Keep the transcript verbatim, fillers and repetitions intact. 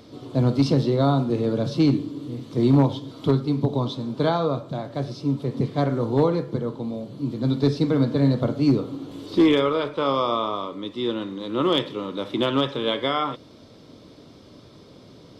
Las noticias llegaban desde Brasil. Estuvimos todo el tiempo concentrados, hasta casi sin festejar los goles, pero como intentando usted siempre meter en el partido. Sí, la verdad estaba metido en, en lo nuestro. La final nuestra era acá.